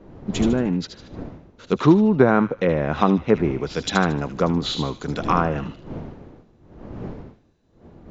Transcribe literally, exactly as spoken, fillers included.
empty lanes. The cool, damp air hung heavy with the tang of gun smoke and iron.